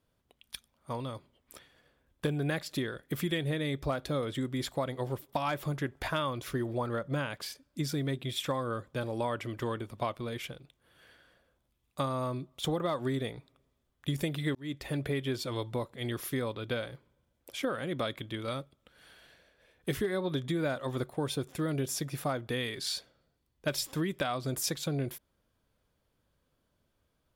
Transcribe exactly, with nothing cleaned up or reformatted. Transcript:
Oh no. Then the next year, if you didn't hit any plateaus, you would be squatting over five hundred pounds for your one rep max, easily making you stronger than a large majority of the population. Um, so what about reading? Do you think you could read ten pages of a book in your field a day? Sure, anybody could do that. If you're able to do that over the course of three hundred sixty-five days, that's three thousand six hundred